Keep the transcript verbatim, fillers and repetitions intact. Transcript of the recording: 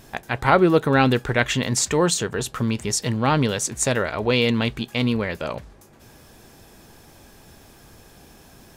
I'd probably look around their production and store servers, Prometheus and Romulus, et cetera. A way in might be anywhere, though.